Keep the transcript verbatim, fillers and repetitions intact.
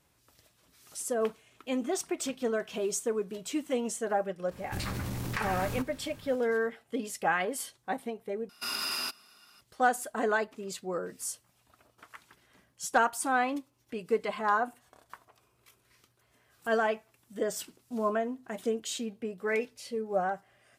So in this particular case, there would be two things that I would look at. Uh, in particular, these guys, I think they would... Plus, I like these words. Stop sign, be good to have. I like this woman. I think she'd be great to uh,